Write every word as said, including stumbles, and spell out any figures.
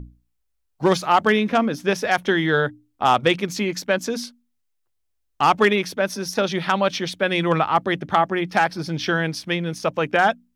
Gross operating income, is this after your uh, vacancy expenses? Operating expenses tells you how much you're spending in order to operate the property, taxes, insurance, maintenance, stuff like that.